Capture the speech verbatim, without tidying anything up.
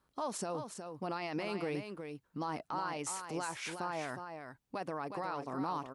Also, also when I am, when angry, I am angry, my eyes, my eyes flash, flash fire, fire, whether I growl, whether I growl or not.